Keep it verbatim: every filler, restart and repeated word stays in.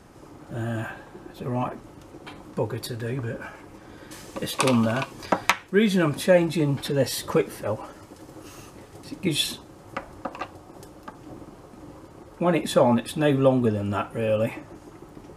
Uh, it's a right bugger to do, but it's done there. The reason I'm changing to this quick fill is it gives, when it's on, it's no longer than that really.